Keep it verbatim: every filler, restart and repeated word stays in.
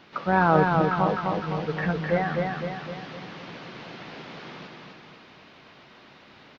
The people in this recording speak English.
crowd who called me to come down.